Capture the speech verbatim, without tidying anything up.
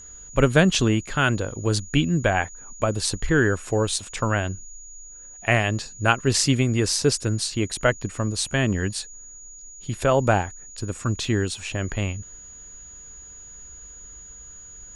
But eventually Khanda was beaten back by the superior force of Turenne, and, not receiving the assistance he expected from the Spaniards, he fell back to the frontiers of Champagne.